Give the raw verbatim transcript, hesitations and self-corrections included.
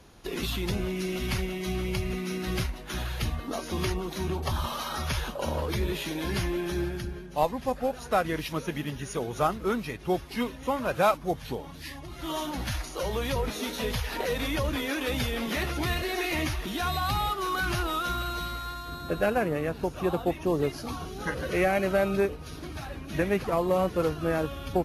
Eşini nasıl unuturum ah o gülüşünü. Avrupa Popstar yarışması birincisi Ozan önce topçu sonra da popçu olmuş. Soluyor çiçek, eriyor yüreğim, yetmedi mi yalan mı? E derler ya, ya topçu ya da popçu olacaksın. E yani ben de demek ki Allah'ın tarafında yani pop